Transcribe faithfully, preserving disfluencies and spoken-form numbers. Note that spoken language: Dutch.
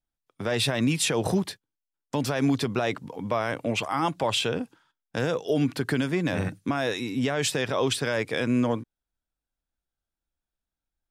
wij zijn niet zo goed. Want wij moeten blijkbaar ons aanpassen hè, om te kunnen winnen. Mm. Maar juist tegen Oostenrijk en Noord